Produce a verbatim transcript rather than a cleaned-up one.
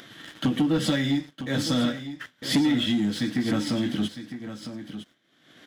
Então toda essa, essa sinergia, essa integração entre os, essa integração entre os